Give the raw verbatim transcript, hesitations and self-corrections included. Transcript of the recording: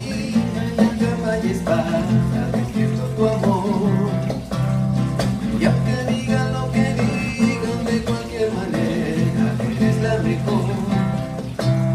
En la cama y espada despierto tu amor. Y aunque digan lo que digan, de cualquier manera eres la mejor.